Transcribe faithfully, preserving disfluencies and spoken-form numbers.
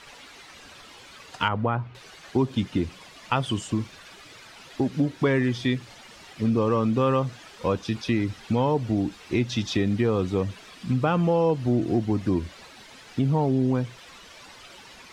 agba, okike, asụsụ, okpukperechi, ndọrọ ndọrọ ọchịchị ma ọ bụ echiche ndị ọzọ, mba ma ọ bụ obodo, ihe onwunwe,